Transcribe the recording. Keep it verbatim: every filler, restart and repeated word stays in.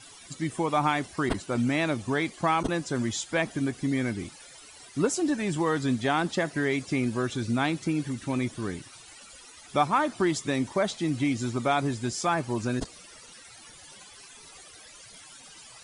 before the high priest, a man of great prominence and respect in the community. Listen to these words in John chapter eighteen, verses nineteen through twenty-three. The high priest then questioned Jesus about his disciples and his